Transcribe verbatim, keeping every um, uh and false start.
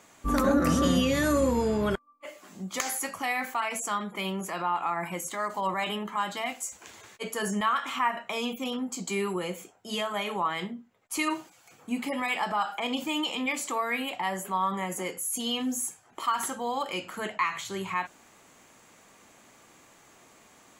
So cute. Just to clarify some things about our historical writing project, it does not have anything to do with E L A one. Two, you can write about anything in your story as long as it seems possible it could actually happen.